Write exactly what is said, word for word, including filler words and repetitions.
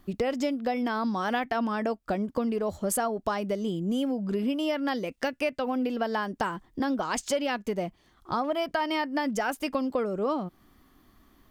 ಡಿಟರ್ಜೆಂಟ್‌ಗಳ್ನ ಮಾರಾಟ ಮಾಡೋಕ್ ಕಂಡ್ಕೊಂಡಿರೋ ಹೊಸ ಉಪಾಯ್ದಲ್ಲಿ ನೀವು ಗೃಹಿಣಿಯರ್ನ ಲೆಕ್ಕಕ್ಕೇ ತಗೊಂಡಿಲ್ವಲ ಅಂತ ನಂಗ್ ಆಶ್ಚರ್ಯ ಆಗ್ತಿದೆ. ಅವ್ರೇ ತಾನೇ ಅದ್ನ ಜಾಸ್ತಿ ಕೊಂಡ್ಕೊಳೋರು!